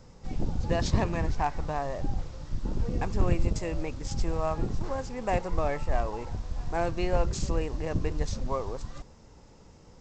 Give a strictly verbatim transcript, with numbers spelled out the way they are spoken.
So that's what I'm gonna talk about it. I'm too lazy to make this too long, so let's get back to the bar, shall we? My vlogs lately have been just worthless.